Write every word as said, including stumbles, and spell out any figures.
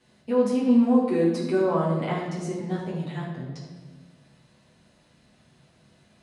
It will do me more good to go on and act as if nothing had happened.